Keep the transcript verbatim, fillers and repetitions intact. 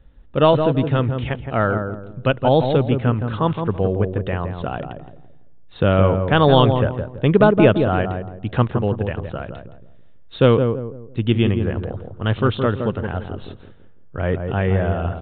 but also become ca- or, but also become comfortable with the downside. So, kind of long tip. Think about the upside, be comfortable with the downside. So, to give you an example, when I first started flipping houses, right, I uh,